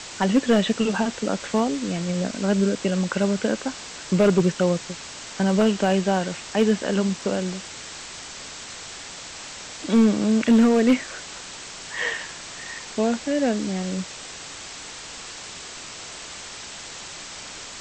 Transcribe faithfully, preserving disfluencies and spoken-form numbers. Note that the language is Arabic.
على فكرة شكله حتى الأطفال يعني لغاية دلوقتي لما الكهرباء تقطع برضه بيصوتوا. أنا برضه عايزة أعرف، عايزة أسألهم السؤال ده. امم اللي هو ليه؟ هو فعلا يعني